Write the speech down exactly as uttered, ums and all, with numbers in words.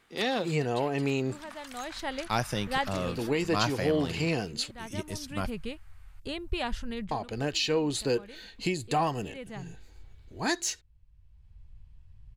Yeah. You know, I mean, I think of the way that you family. hold hands. It's my... And that shows that he's dominant. What?